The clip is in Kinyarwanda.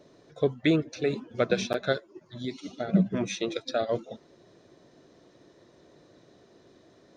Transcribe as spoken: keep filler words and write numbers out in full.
ko Brinkley badashaka yitwara nk'umushinjacyaha koko.